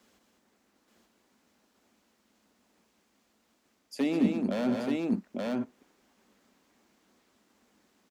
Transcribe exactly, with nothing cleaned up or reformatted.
Sim, é, sim, é.